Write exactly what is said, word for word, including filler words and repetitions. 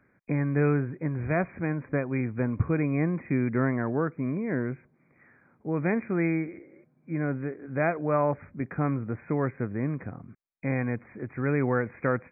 And those investments that we've been putting into during our working years, well, eventually, you know, th- that wealth becomes the source of the income. And it's it's really where it starts